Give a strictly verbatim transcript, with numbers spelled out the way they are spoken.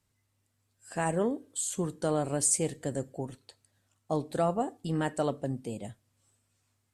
Harold surt a la recerca de Kurt, el troba i mata la pantera.